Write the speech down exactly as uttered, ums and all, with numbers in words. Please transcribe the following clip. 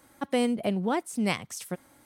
happened and what's next for